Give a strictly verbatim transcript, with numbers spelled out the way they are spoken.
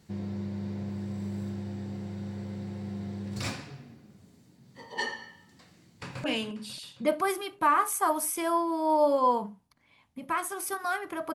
Depois me passa o seu... Me passa o seu nome para eu